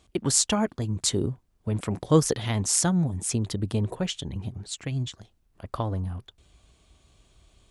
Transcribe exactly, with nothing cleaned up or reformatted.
It was startling, too, when from close at hand someone seemed to begin questioning him strangely by calling out,